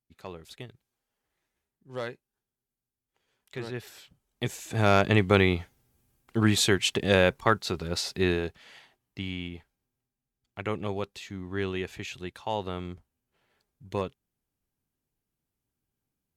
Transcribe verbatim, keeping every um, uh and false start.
color of skin. Right. Because right. if if uh, anybody researched uh, parts of this, uh, the I don't know what to really officially call them, but